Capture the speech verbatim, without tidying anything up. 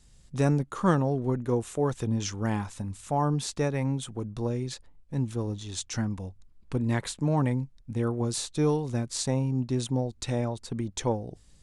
Then the colonel would go forth in his wrath, and farmsteadings would blaze, and villages tremble. But next morning there was still that same dismal tale to be told.